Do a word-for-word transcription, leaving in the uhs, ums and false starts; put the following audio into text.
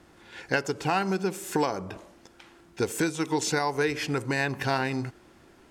At the time of the flood, the physical salvation of mankind